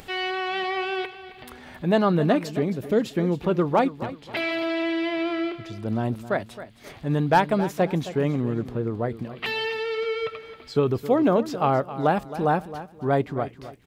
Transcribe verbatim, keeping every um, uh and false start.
And then on the next string, the third string, we'll play the right note, which is the ninth fret. And then back on the second string, and we're going to play the right note. So the four notes are left, left, right, right.